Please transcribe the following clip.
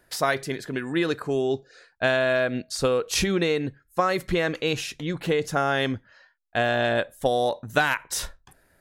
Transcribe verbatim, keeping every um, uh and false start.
exciting. It's going to be really cool. Um, so tune in five p.m. ish U K time uh, for that.